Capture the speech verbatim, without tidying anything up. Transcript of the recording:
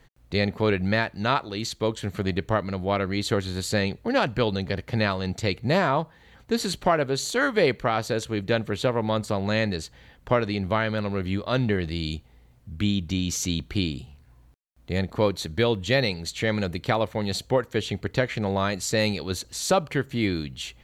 Dan quoted Matt Notley, spokesman for the Department of Water Resources, as saying, "We're not building a canal intake now. This is part of a survey process we've done for several months on land as part of the environmental review under the B D C P." Dan quotes Bill Jennings, chairman of the California Sport Fishing Protection Alliance, saying it was subterfuge